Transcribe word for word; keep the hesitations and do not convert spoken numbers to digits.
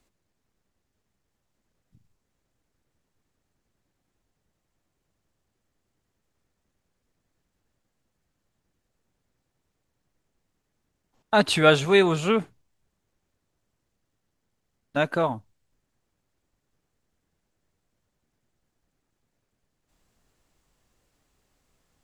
Ah, tu as joué au jeu? D'accord.